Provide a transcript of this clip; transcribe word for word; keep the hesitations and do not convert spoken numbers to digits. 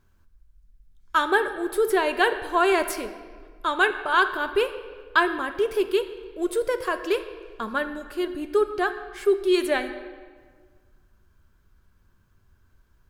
আমার উঁচু জায়গার ভয় আছে। আমার পা কাঁপে আর মাটি থেকে উঁচুতে থাকলে আমার মুখের ভিতরটা শুকিয়ে যায়।